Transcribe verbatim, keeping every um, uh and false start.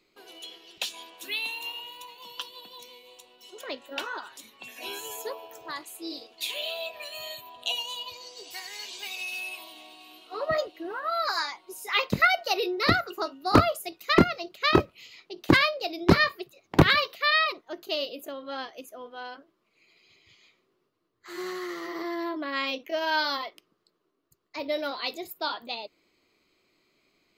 Oh my god, so classy. Oh my god, I can't get enough of her voice. I can't, I can't, I can't get enough. I can't. Okay, it's over, it's over. Oh my god. I don't know, I just thought that